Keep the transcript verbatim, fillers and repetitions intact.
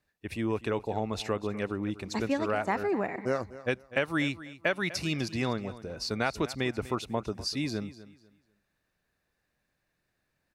If you look at Oklahoma struggling every week and Spencer I feel like Rattler, it's everywhere. Yeah. It, every every team is dealing with this, and that's what's made the first month of the season